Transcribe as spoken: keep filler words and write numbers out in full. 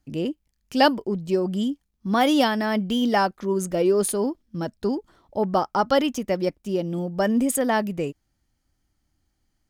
ಗೆ ಕ್ಲಬ್ ಉದ್ಯೋಗಿ Mariana D ಲಾ cruise Gayoso ಮತ್ತು ಒಬ್ಬ ಅಪರಿಚಿತ ವ್ಯಕ್ತಿಯನ್ನು ಬಂಧಿಸಲಾಗಿದೆ.